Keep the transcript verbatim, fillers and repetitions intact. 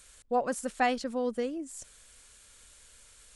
What was the fate of all these?